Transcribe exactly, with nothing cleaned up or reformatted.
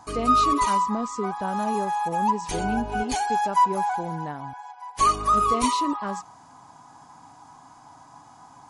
Attention Azma Sultana, your phone is ringing. Please pick up your phone now. Attention Azma.